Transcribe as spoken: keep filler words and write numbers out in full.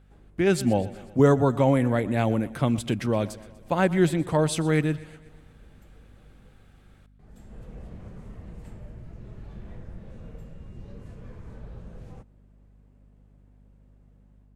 Abysmal where we're going right now when it comes to drugs. Five years incarcerated.